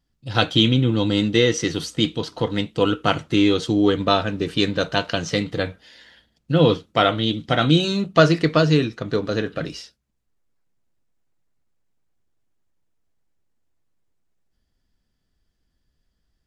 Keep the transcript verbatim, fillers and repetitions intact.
Hakimi, Nuno Méndez, esos tipos corren todo el partido, suben, bajan, defienden, atacan, centran. No, para mí, para mí, pase que pase, el campeón va a ser el París.